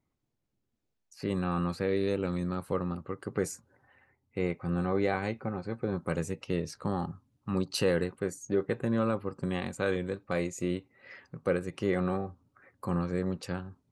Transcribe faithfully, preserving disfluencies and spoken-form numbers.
Sí, no, no se vive de la misma forma, porque pues eh, cuando uno viaja y conoce, pues me parece que es como muy chévere. Pues yo que he tenido la oportunidad de salir del país, sí, me parece que uno conoce mucha,